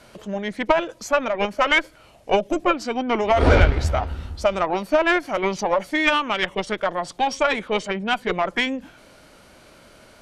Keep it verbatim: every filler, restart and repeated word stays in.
Municipal, Sandra González ocupa el segundo lugar de la lista. Sandra González, Alonso García, María José Carrascosa y José Ignacio Martín